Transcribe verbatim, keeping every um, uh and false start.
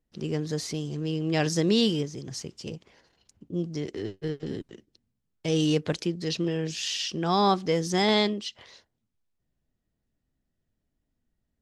digamos assim, amig- melhores amigas e não sei o quê. De, eh, aí a partir dos meus nove dez anos,